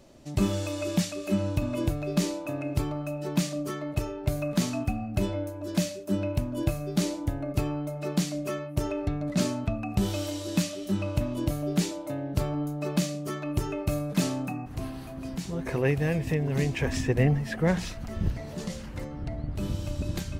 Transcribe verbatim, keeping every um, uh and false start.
Luckily the only thing they're interested in is grass.